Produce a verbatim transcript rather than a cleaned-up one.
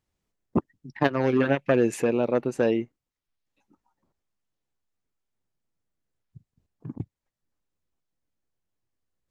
Ya no volvieron a aparecer las ratas ahí.